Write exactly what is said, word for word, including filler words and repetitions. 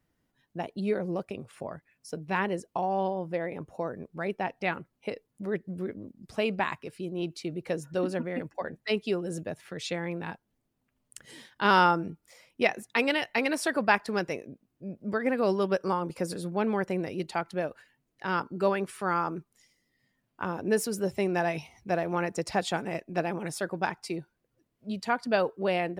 that you're looking for. So that is all very important. Write that down. Hit re, re, play back if you need to, because those are very important. Thank you, Elizabeth, for sharing that. Um, yes, I'm going to, I'm going to circle back to one thing. We're going to go a little bit long because there's one more thing that you talked about, um, going from, uh, and this was the thing that I, that I wanted to touch on it, that I want to circle back to. You talked about when